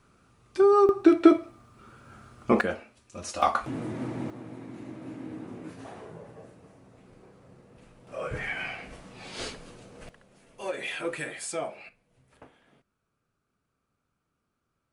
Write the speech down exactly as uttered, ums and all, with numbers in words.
Doop, doop, doop. Okay, let's talk. Oy. Oy. Okay, so